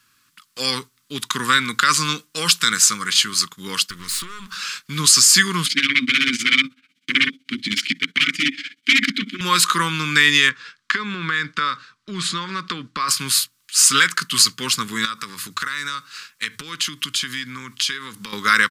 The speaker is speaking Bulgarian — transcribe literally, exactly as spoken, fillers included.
О, откровенно казано, още не съм решил за кого ще гласувам, но със сигурност няма да е за путинските партии, тъй като по мое скромно мнение към момента основната опасност, след като започна войната в Украйна, е повече от очевидно, че в България